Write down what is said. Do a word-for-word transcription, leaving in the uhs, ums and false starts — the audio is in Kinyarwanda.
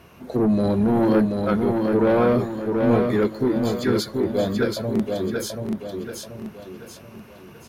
kuri umuntu agakora amubwira ko iki cyose ku Rwanda ari umututsi.